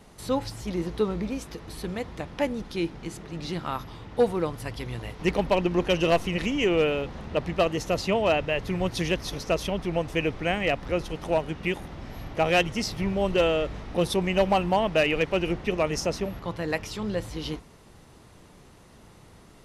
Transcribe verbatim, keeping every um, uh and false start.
Sauf si les automobilistes se mettent à paniquer, explique Gérard, au volant de sa camionnette. Dès qu'on parle de blocage de raffinerie, euh, la plupart des stations, euh, ben, tout le monde se jette sur station, tout le monde fait le plein et après on se retrouve en rupture. En réalité, si tout le monde euh, consommait normalement, ben, il n'y aurait pas de rupture dans les stations. Quant à l'action de la C G T,